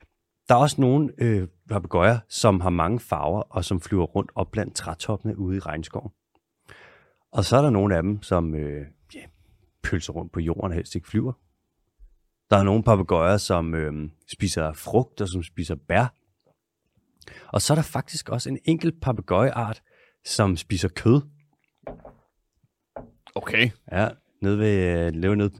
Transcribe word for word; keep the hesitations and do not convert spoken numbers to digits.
Der er også nogle øh, papegøjer, som har mange farver, og som flyver rundt op blandt trætoppene ude i regnskoven. Og så er der nogle af dem, som øh, ja, pølser rundt på jorden og helst ikke flyver. Der er nogle papegøjer, som øh, spiser frugt og som spiser bær. Og så er der faktisk også en enkelt papegøjeart, som spiser kød. Okay. Ja, nede ved, lever nede